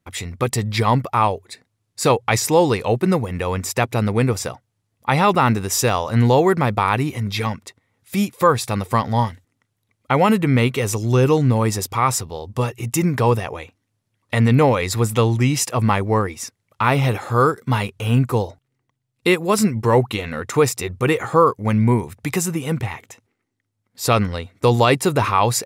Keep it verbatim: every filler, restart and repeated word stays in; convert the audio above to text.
option but to jump out. So I slowly opened the window and stepped on the windowsill. I held onto the sill and lowered my body and jumped, feet first on the front lawn. I wanted to make as little noise as possible, but it didn't go that way. And the noise was the least of my worries. I had hurt my ankle. It wasn't broken or twisted, but it hurt when moved because of the impact. Suddenly, the lights of the house